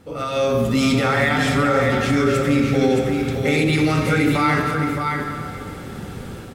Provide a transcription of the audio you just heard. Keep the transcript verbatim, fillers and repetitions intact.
of the diaspora of the Jewish people, A D one thirty-five.